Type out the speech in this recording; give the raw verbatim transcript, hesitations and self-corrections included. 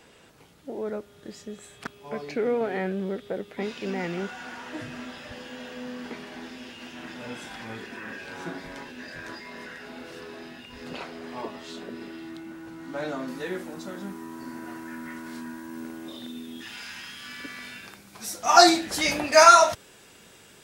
What up, this is Arturo and we're about to prank Emmanuel. Oh shit. Emmanuel, do you have your phone charger? ¡Ay, chingado!